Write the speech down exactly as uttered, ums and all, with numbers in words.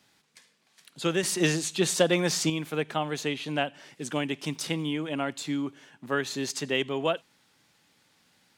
So this is just setting the scene for the conversation that is going to continue in our two verses today. But what